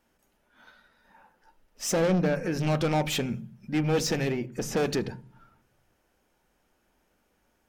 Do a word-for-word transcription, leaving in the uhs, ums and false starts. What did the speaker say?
"Surrender is not an option," the mercenary asserted.